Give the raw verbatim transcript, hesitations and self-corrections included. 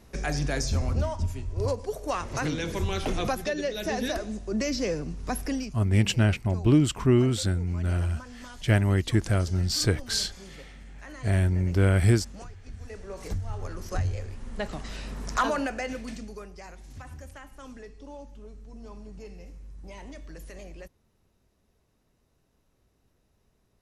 agitation. Non, oh, pourquoi? Parce que, parce que le, D G, parce que on the International Blues Cruise in uh, January two thousand six, and uh, his. D'accord. amoon na benn buñ ci bëggoon jaar parce que ça semblait trop truc pour ñoom ñu génne ñaar ñëpp le Sénégal.